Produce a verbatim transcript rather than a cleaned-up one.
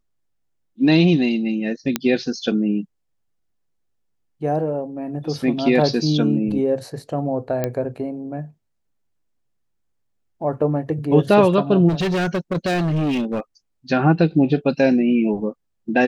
नहीं नहीं नहीं यार, इसमें गियर सिस्टम नहीं है। यार अ, मैंने तो इसमें सुना गियर था कि सिस्टम नहीं है। गियर सिस्टम होता है करके इनमें, ऑटोमेटिक गियर होता होगा, सिस्टम पर होता है। मुझे जहां तक पता है नहीं होगा। जहां तक मुझे पता है नहीं होगा।